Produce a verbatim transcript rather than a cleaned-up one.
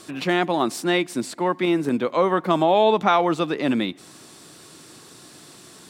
to trample on snakes and scorpions and to overcome all the powers of the enemy.